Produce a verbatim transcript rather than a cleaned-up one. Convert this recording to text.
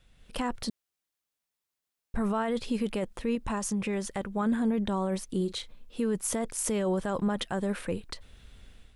Captain, provided he could get three passengers at one hundred dollars each, he would set sail without much other freight.